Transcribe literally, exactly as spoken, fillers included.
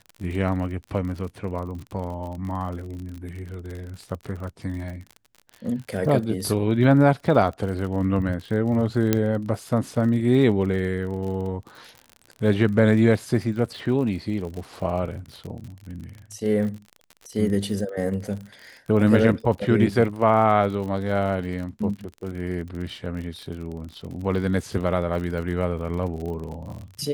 Diciamo che poi mi sono trovato un po' male, quindi ho deciso di stare per i fatti miei. Ok, Però ho capisco. detto, dipende dal carattere, secondo me. Se uno si è abbastanza amichevole o legge bene diverse situazioni, sì, lo può fare, insomma. Quindi, Sì, sì, mm. decisamente. Se uno Anche invece è un po' più perché riservato, magari, un po' più così, preferisce amicizie sue, insomma. Vuole tenere separata la vita privata dal lavoro. sì,